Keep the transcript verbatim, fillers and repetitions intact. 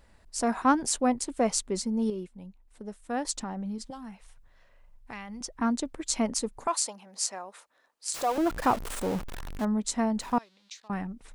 So Hans went to vespers in the evening for the first time in his life, and, under pretence of crossing himself, stole a cupful and returned home in triumph.